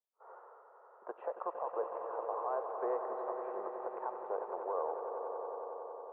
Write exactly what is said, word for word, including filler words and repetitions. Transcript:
The Czech Republic has the highest beer consumption per capita in the world.